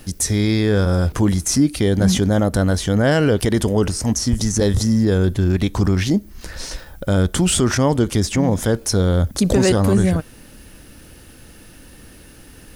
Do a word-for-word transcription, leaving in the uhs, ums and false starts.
euh, politique, nationale, internationale. Quel est ton ressenti vis-à-vis euh, de l'écologie? euh, Tout ce genre de questions, en fait, euh, qui peuvent être posées.